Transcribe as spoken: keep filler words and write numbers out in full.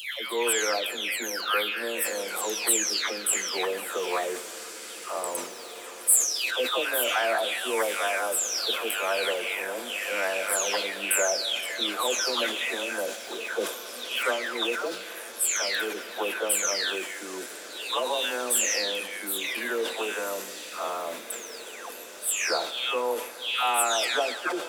day where I can see encouragement and hopefully just bring some joy into life. Um, it's something that I, I feel like I have the desire that I can, and I, I want to use that to help them understand that I'm here with them. I'm here to support them. I'm here to love on them and to be there for them. Um, yeah, so, uh, yeah,